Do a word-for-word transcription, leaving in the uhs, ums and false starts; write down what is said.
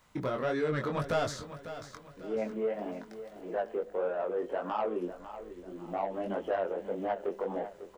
Y para Radio M, ¿cómo estás? Bien, bien. Gracias por haber llamado y más o menos ya reseñaste cómo,